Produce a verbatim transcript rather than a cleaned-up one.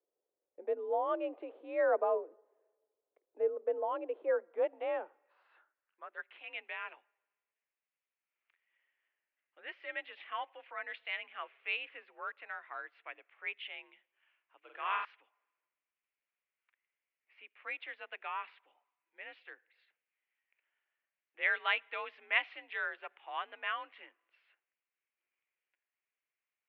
They've been longing to hear about, they've been longing to hear good news about their king in battle. Well, this image is helpful for understanding how faith is worked in our hearts by the preaching of the gospel. See, preachers of the gospel, ministers, they're like those messengers upon the mountains.